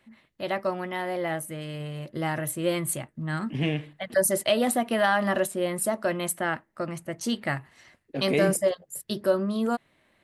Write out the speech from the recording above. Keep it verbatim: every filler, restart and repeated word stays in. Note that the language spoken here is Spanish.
era con una de las de la residencia, ¿no? Ujú. Entonces ella se ha quedado en la residencia con esta, con esta chica. Ok. Entonces, y conmigo.